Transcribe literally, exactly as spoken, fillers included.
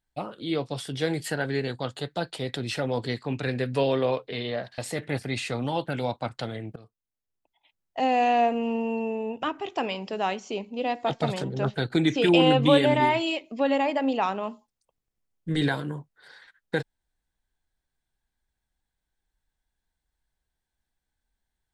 Ah, io posso già iniziare a vedere qualche pacchetto, diciamo che comprende volo e eh, se preferisce un hotel o appartamento. Ehm, appartamento, dai, sì, direi Appartamento, appartamento. ok, quindi Sì, più un e B and B. volerei, volerei da Milano. Milano.